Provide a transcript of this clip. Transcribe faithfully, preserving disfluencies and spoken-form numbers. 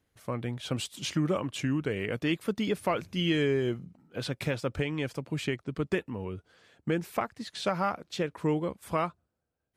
funding, som slutter om tyve dage. Og det er ikke fordi, at folk de, øh, altså kaster penge efter projektet på den måde. Men faktisk så har Chad Kroeger fra